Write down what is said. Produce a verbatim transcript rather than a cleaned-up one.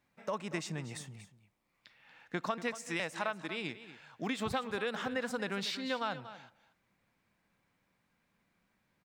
떡이 되시는 예수님. 그 컨텍스트에 사람들이 우리 조상들은 하늘에서 내려온 신령한